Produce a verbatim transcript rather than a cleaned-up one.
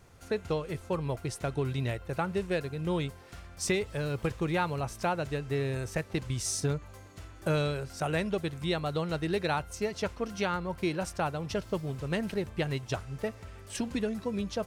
freddò e formò questa collinetta. Tanto è vero che noi, se eh, percorriamo la strada del, del sette bis, eh, salendo per via Madonna delle Grazie, ci accorgiamo che la strada a un certo punto, mentre è pianeggiante, subito incomincia